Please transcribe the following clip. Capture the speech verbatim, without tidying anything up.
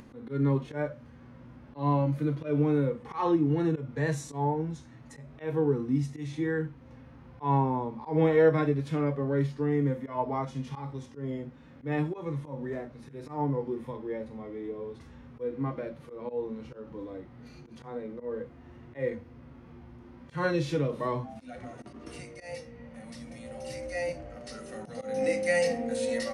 A good note, chat. Um, finna play one of the, probably one of the best songs to ever release this year. Um, I want everybody to turn up and rate stream if y'all watching Chocolate Stream. Man, whoever the fuck reacting to this, I don't know who the fuck reacts to my videos, but my bad for the hole in the shirt, but like, I'm trying to ignore it. Hey, turn this shit up, bro.